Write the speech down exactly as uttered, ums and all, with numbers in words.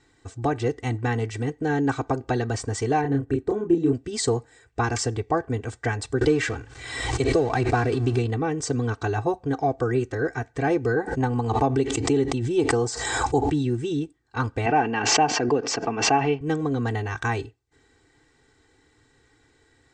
of Budget and Management na nakapagpalabas na sila ng pitong bilyong piso para sa Department of Transportation. Ito ay para ibigay naman sa mga kalahok na operator at driver ng mga Public Utility Vehicles o P U V ang pera na sasagot sa pamasahe ng mga mananakay.